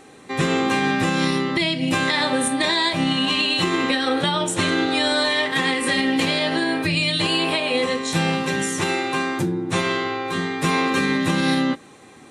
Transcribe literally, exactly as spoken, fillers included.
Baby, I was naive, got lost in your eyes. I never really had a chance.